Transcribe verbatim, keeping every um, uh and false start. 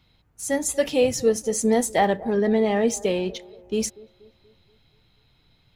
Since the case was dismissed at a preliminary stage, these